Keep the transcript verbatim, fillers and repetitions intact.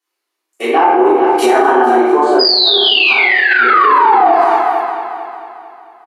El árbol que ama a la mariposa de las alas mojadas